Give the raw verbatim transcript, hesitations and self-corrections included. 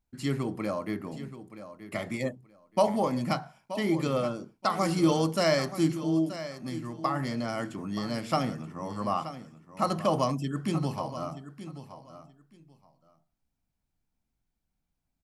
接受不了这种改编。包括你看这个《大话西游》在最初那时候八十年代还是九十年代上映的时候，是吧？它的票房其实并不好的。